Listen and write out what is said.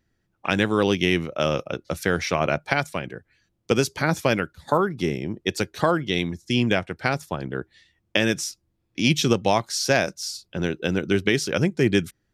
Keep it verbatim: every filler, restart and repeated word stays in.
I never really gave a, a, a fair shot at Pathfinder. But this Pathfinder card game, it's a card game themed after Pathfinder, and it's each of the box sets, and there and there, there's basically, I think they did